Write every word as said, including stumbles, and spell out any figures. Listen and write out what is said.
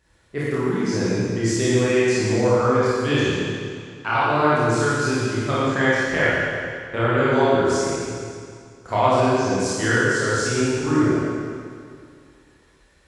If the reason is stimulated to more earnest vision, outlines and surfaces become transparent and are no longer seen. Causes and spirits are seen through them.